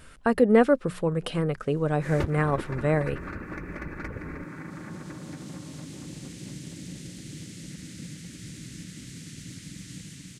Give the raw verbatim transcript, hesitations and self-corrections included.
I could never perform mechanically what I heard now from Very.